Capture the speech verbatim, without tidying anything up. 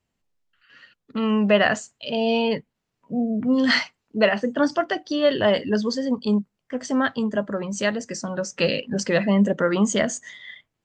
Mm, verás, eh, mm, verás, el transporte aquí, el, eh, los buses, in- in- creo que se llama intraprovinciales, que son los que, los que viajan entre provincias.